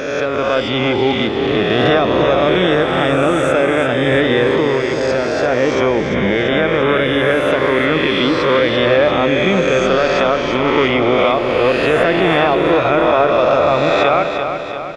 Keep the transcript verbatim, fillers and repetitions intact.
जल्दबाजी होगी। अभी है फाइनल सेरेमनी है, ये तो एक चर्चा है जो मीडिया में हो रही है, सटोरियों के बीच हो रही है। अंतिम फैसला चार जून को ही होगा और जैसा कि मैं आपको हर बार बताता हूँ, चार